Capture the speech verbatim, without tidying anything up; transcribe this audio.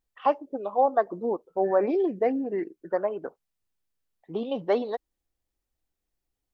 حاسس ان هو مكبوت، هو ليه مش زي ال- زمايله؟ ليه مش زي الناس؟